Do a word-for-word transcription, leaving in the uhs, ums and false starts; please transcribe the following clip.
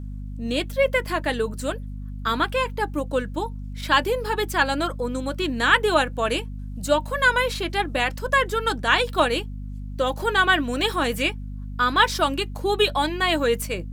নেতৃত্বে থাকা লোকজন আমাকে একটা প্রকল্প স্বাধীনভাবে চালানোর অনুমতি না দেওয়ার পরে যখন আমায় সেটার ব্যর্থতার জন্য দায়ী করে, তখন আমার মনে হয় যে আমার সঙ্গে খুবই অন্যায় হয়েছে।